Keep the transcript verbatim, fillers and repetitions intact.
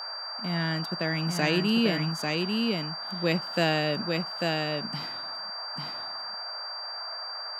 and with our anxiety and, with our anxiety and with the with the